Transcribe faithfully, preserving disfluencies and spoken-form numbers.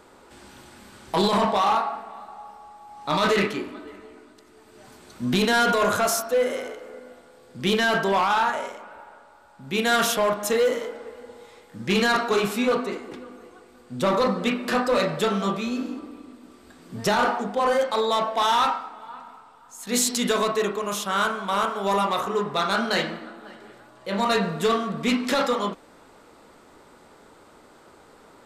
আল্লাহ পাক আমাদেরকে বিনা দরখাস্তে, বিনা দোয়ায়, বিনা শর্তে, বিনা কৈফিয়তে জগৎ বিখ্যাত একজন নবী, যার উপরে আল্লাহ পাক সৃষ্টি জগতের কোন শান মান ওয়ালা মাখলুক বানান নাই, এমন একজন বিখ্যাত নবী